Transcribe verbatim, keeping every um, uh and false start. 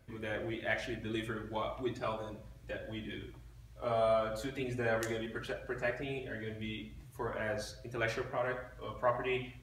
that we actually deliver what we tell them that we do. Uh, two things that we're going to be prote protecting are going to be for as intellectual product uh, property